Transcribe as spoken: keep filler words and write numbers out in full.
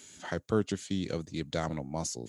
hypertrophy of the abdominal muscles.